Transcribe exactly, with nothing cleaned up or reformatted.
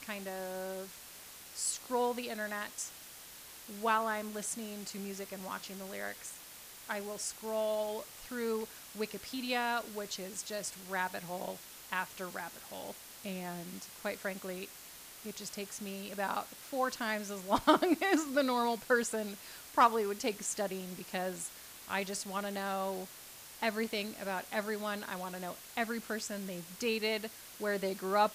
kind of scroll the internet while I'm listening to music and watching the lyrics. I will scroll through Wikipedia, which is just rabbit hole after rabbit hole. And quite frankly, it just takes me about four times as long as the normal person probably would take studying, because I just want to know everything about everyone. I want to know every person they've dated, where they grew up,